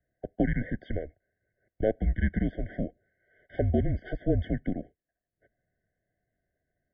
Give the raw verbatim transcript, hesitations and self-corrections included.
맞벌이를 했지만 나쁜 길이 들어선 후 한 번은 사소한 절도로